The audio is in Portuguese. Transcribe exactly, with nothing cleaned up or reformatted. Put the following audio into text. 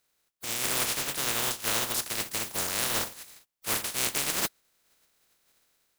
todos os diálogos que ele tem com ela, porque ele